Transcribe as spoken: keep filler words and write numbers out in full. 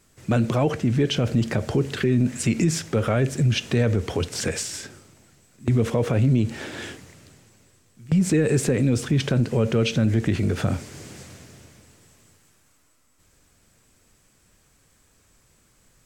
Man braucht die Wirtschaft nicht kaputt drehen, sie ist bereits im Sterbeprozess. Liebe Frau Fahimi, wie sehr ist der Industriestandort Deutschland wirklich in Gefahr?